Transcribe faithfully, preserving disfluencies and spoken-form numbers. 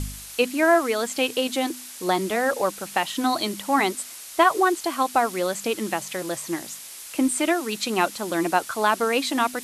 If you're a real estate agent, lender, or professional in Torrance that wants to help our real estate investor listeners, consider reaching out to learn about collaboration opportunities